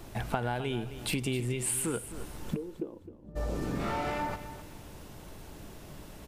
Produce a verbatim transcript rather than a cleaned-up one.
法拉利 G T Z 四。